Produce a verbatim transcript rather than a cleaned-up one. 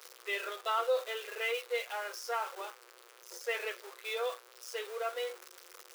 Derrotado el rey de Arsagwa, se refugió seguramente